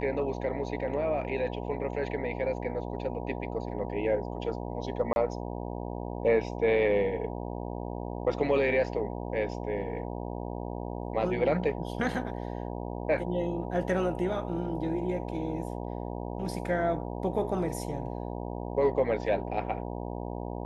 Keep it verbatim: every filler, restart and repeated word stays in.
queriendo buscar música nueva, y de hecho fue un refresh que me dijeras que no escuchas lo típico, sino que ya escuchas música más, este, pues ¿cómo le dirías tú? Este, más vibrante. En alternativa, yo diría que es música poco comercial. Poco comercial, ajá.